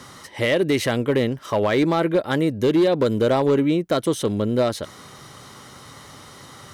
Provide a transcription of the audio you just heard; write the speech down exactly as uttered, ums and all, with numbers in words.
हेर देशांकडेन हवाई मार्ग आनी दर्या बंदरांवरवींय ताचो संबंद आसा.